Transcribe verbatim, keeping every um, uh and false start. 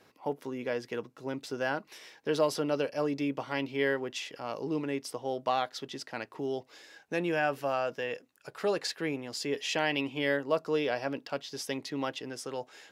hopefully you guys get a glimpse of that. There's also another L E D behind here which uh, illuminates the whole box, which is kind of cool. Then you have uh, the acrylic screen. You'll see it shining here. Luckily I haven't touched this thing too much in this little